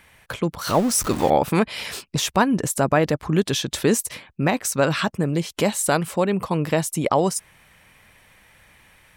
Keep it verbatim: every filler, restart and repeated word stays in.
Club rausgeworfen. Spannend ist dabei der politische Twist. Maxwell hat nämlich gestern vor dem Kongress die Aus